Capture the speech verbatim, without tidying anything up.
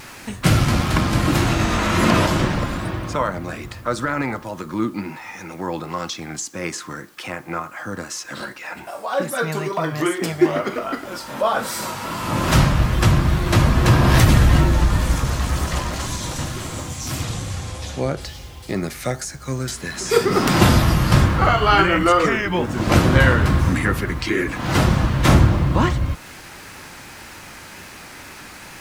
Sorry I'm late. I was rounding up all the gluten in the world and launching into space where it can't not hurt us ever again. Why is that talking like gluten? That's fun. What in the fuxicle is this? My name's Cable. I'm here for the kid. What?